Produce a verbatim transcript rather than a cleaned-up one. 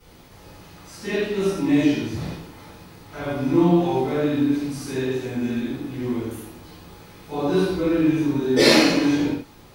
Stateless nations have no or very little say in the U N. For this very reason, the United Nations